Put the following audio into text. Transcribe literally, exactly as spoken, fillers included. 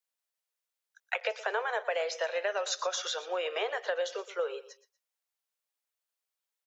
Aquest fenomen apareix darrere dels cossos en moviment a través d'un fluid.